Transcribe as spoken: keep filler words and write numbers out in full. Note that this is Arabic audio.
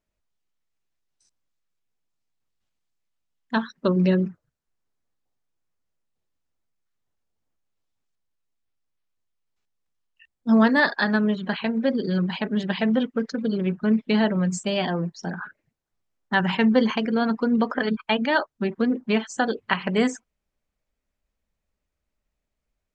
تحفة بجد. هو انا انا مش بحب ال... بحب مش بحب الكتب اللي بيكون فيها رومانسية قوي بصراحة. انا بحب الحاجة اللي انا اكون بقرأ الحاجة ويكون بيحصل احداث.